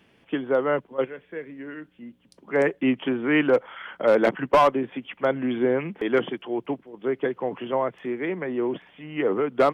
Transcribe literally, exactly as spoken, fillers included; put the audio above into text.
qu'ils avaient un projet sérieux qui, qui pourrait utiliser le, euh, la plupart des équipements de l'usine. Et là, c'est trop tôt pour dire quelle conclusion à tirer, mais il y a aussi, euh, dans